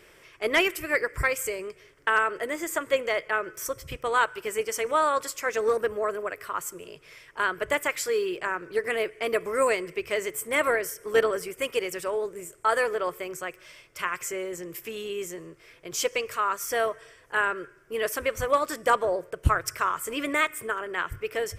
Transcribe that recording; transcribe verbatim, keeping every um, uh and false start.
And now you have to figure out your pricing, um, and this is something that um, slips people up because they just say, well, I'll just charge a little bit more than what it costs me. Um, but that's actually, um, you're going to end up ruined because it's never as little as you think it is. There's all these other little things like taxes and fees and, and shipping costs. So, um, you know, some people say, well, I'll just double the parts cost. And even that's not enough because